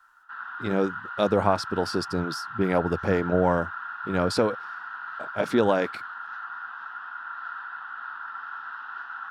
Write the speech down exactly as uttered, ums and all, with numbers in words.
you know, other hospital systems being able to pay more, you know, so I feel like